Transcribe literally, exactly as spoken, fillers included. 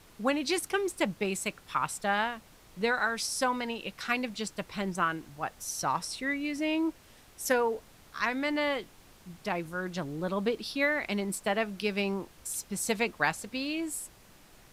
When it just comes to basic pasta, there are so many, it kind of just depends on what sauce you're using. So I'm going to diverge a little bit here, and instead of giving specific recipes,